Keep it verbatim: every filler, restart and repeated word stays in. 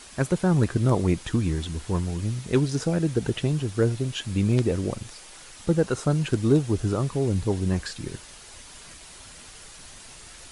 As the family could not wait two years before moving, it was decided that the change of residence should be made at once, but that the son should live with his uncle until the next year.